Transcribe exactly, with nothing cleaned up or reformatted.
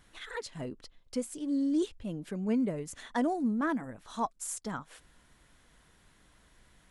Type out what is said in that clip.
He had hoped to see leaping from windows and all manner of hot stuff.